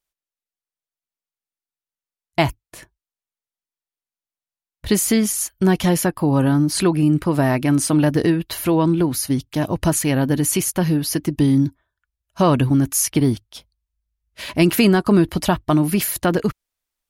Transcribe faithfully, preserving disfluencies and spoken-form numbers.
ett. Precis när Kajsa-kåren slog in på vägen som ledde ut från Losvika och passerade det sista huset i byn hörde hon ett skrik. En kvinna kom ut på trappan och viftade upp